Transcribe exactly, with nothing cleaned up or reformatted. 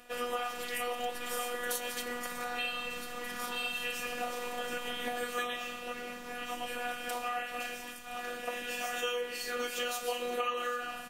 Just one color.